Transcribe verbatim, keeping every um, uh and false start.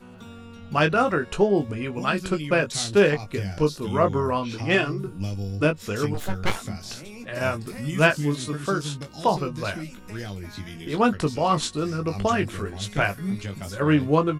My daughter told me when I took that stick and put the rubber on the end that there was a patent, and that was the first thought of that. He went to Boston and applied for his patent. Every one of